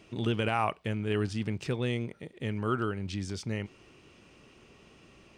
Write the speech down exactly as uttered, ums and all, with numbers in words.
live it out. And there was even killing and murder in Jesus' name.